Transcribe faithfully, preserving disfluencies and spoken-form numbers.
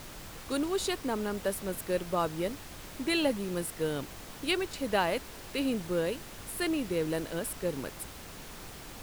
कुनवुह शतھ نمنمتس منٛز کٔر بابیَن دِل لگی منٛز کٲم، ییٚمِچ ہدایت تہنٛدۍ بٲے سنی دیولن ٲس کٔرمٕژ۔